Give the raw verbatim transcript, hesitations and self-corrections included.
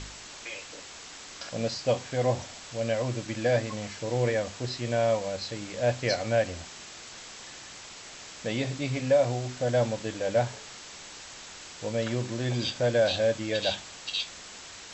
ونستغفره ونعوذ بالله من شرور أنفسنا وسيئات أعمالنا من يهده الله فلا مضل له ومن يضلل فلا هادي له